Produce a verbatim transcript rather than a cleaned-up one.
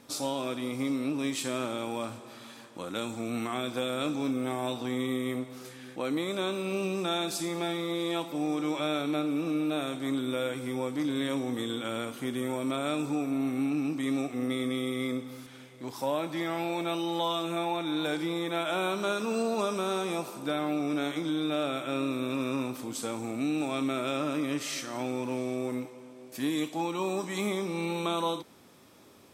أبصارهم غشاوة ولهم عذاب عظيم. ومن الناس من يقول آمنا بالله وباليوم الآخر وما هم بمؤمنين يخادعون الله والذين آمنوا وما يخدعون إلا أنفسهم وما يشعرون في قلوبهم مرض